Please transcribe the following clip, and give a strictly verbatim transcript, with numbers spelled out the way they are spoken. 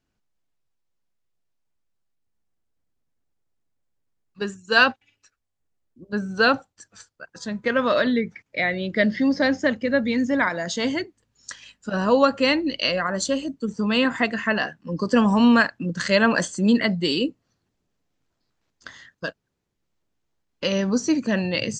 بالظبط. بالظبط. عشان كده بقولك يعني كان في مسلسل كده بينزل على شاهد، فهو كان آه، على شاهد ثلاثمية وحاجة حلقة، من كتر ما هم متخيلة مقسمين قد ايه. ف- آه، بصي كان